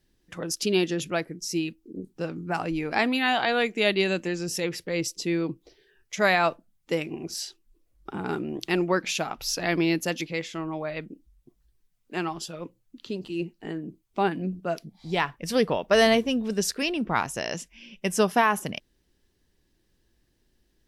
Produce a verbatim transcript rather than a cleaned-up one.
towards teenagers, but I could see the value. I mean, I, I like the idea that there's a safe space to try out things um, and workshops. I mean, it's educational in a way and also kinky and fun, but yeah, it's really cool. But then I think with the screening process, it's so fascinating.